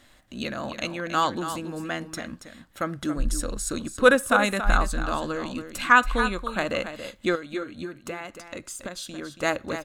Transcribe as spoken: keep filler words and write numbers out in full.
you know, you know and you're and not you're losing not momentum, momentum from doing, from doing so. So you so put aside a thousand dollars, you tackle your credit, your, your, your debt, especially your debt with